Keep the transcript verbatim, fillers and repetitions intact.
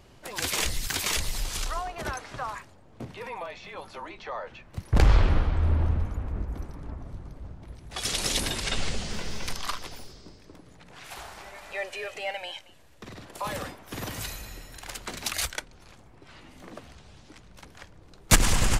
Throwing an Arc Star. Giving my shields a recharge. You're in view of the enemy. Firing.